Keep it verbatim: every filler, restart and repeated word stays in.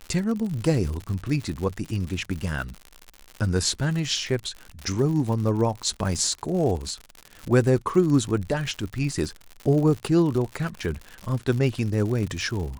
terrible gale completed what the English began, and the Spanish ships drove on the rocks by scores, where their crews were dashed to pieces or were killed or captured after making their way to shore.